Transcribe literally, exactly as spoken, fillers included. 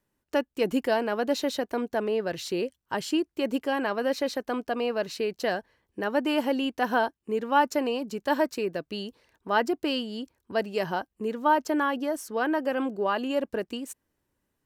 सप्तत्यधिक नवदशशतं तमे वर्षे अशीत्यधिक नवदशशतं तमे वर्षे च नवदेहलीतः निर्वाचने जितः चेदपि, वाजपेयी वर्यः निर्वाचनाय स्वनगरं ग्वालियर् प्रति स्थानान्तरितः।